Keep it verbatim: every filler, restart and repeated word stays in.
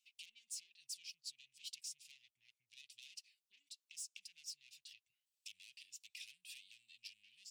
Canyon zählt inzwischen zu den wichtigsten Fahrradmarken weltweit und ist international vertreten. Die Marke ist bekannt für ihren Ingenieurs-